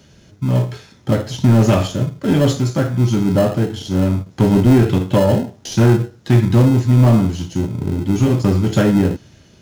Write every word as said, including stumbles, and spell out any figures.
No, praktycznie na zawsze, ponieważ to jest tak duży wydatek, że powoduje to to, że tych domów nie mamy w życiu dużo, zazwyczaj nie.